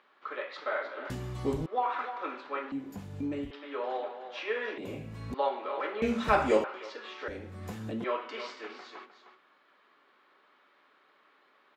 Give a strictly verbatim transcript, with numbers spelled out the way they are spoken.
could experiment with what happens when you make your journey longer, when you have your piece of string and your distance